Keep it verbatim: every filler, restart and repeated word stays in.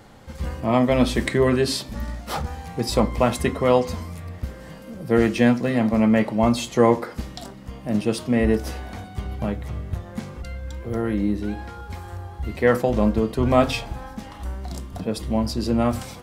I'm gonna secure this with some plastic weld very gently. I'm gonna make one stroke and just made it like very easy. Be careful, don't do too much. Just once is enough.